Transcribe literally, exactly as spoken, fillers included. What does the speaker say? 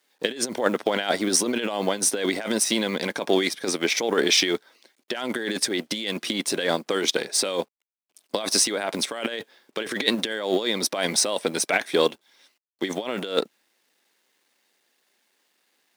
It is important to point out he was limited on Wednesday. We haven't seen him in a couple of weeks because of his shoulder issue. Downgraded to a D N P today on Thursday. So we'll have to see what happens Friday. But if you're getting Darrell Williams by himself in this backfield, we've wanted to